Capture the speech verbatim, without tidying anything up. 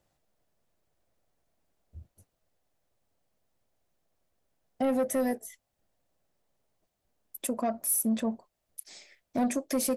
Evet, evet. Çok haklısın, çok. Yani çok teşekkür